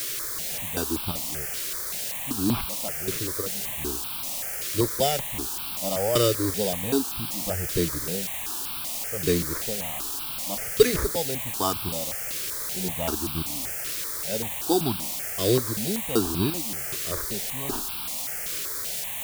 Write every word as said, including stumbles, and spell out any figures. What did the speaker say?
educador. Tudo isso aparece no tradicional. No quarto, era a hora do isolamento e dos arrependimentos, também de sonhar. Mas principalmente o quarto era o lugar de dormir. Era um cômodo onde muitas vezes as pessoas